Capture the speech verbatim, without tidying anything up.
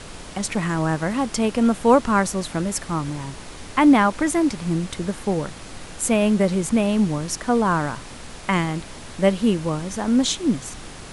Estra, however, had taken the four parcels from his comrade, and now presented him to the four, saying that his name was Kalara, and that he was a machinist.